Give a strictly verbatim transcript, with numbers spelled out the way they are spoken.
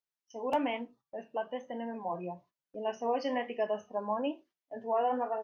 Segurament, les plantes tenen memòria, i en la seua genètica d'estramoni ens guarda una